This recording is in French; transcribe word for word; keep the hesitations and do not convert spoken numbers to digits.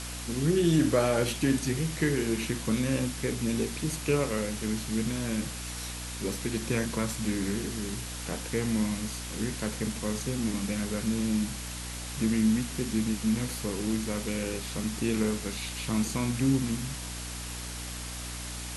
Oui, bah, je te dirais que je connais très bien les pisteurs. Euh, Je me souvenais lorsque j'étais en classe de quatrième, euh, oui, quatrième, troisième, dans les années deux mille huit et deux mille neuf, où ils avaient chanté leur chanson Doom.